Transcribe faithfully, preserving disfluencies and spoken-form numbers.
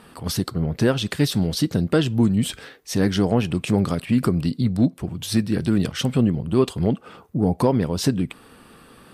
Conseil complémentaire, j'ai créé sur mon site une page bonus. C'est là que je range des documents gratuits comme des e-books pour vous aider à devenir champion du monde de votre monde ou encore mes recettes de